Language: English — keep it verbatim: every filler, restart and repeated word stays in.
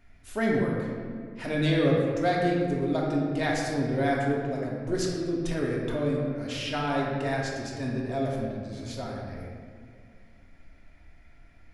Framework had an air of dragging the reluctant gas cylinder after it like a brisk little terrier towing a shy, gas-distended elephant into society.